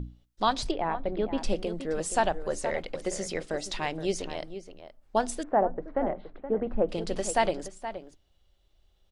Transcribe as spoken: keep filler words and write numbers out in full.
Launch the app and you'll be taken through a setup wizard if this is your first time using it. Once the setup is finished, you'll be taken to the settings.